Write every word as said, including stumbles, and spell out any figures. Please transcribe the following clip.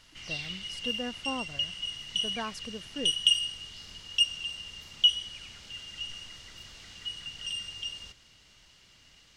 Then stood their father with a basket of fruit.